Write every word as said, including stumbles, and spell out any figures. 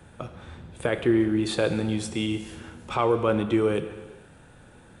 factory reset and then use the power button to do it.